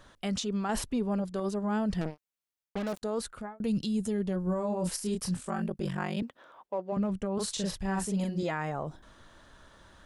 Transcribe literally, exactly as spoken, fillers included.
and she must be one of those around him. One of those crowding either the row of seats in front or behind, or one of those just passing in the aisle.